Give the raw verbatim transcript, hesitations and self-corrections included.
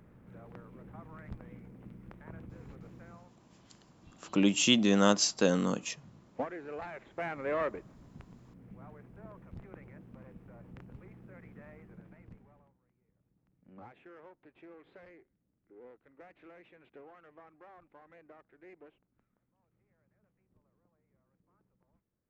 Включи «Двенадцатая ночь». Congratulations to Werner von Braun for me and Doctor Debus.